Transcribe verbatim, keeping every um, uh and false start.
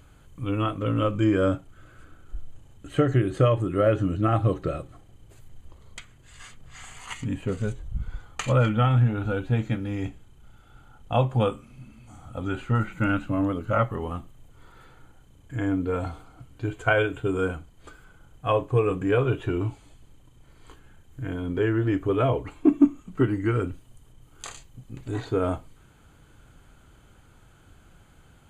They're not. They're not the uh, circuit itself that drives them is not hooked up. These circuits. What I've done here is I've taken the output of this first transformer, the copper one, and uh, just tied it to the output of the other two, and they really put out pretty good. This uh,